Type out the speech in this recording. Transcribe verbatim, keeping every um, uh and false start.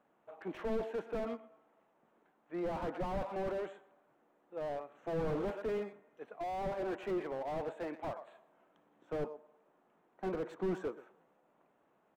control system, the uh, hydraulic motors uh, for lifting, it's all interchangeable, all the same parts. So kind of exclusive.